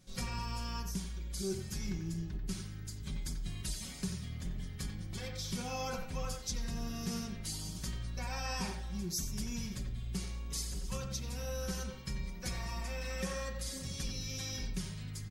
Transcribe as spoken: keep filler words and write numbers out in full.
Good deed. Make sure the fortune that you see is the fortune